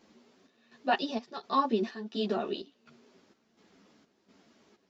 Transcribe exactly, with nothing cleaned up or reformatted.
But it has not all been hunky-dory.